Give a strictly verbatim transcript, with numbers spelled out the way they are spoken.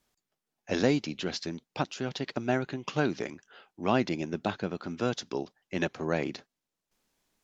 A lady dressed in patriotic American clothing riding in the back of a convertible in a parade.